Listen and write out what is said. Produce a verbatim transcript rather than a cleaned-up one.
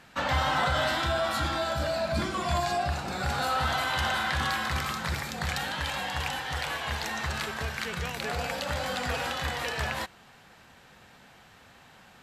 Chegando,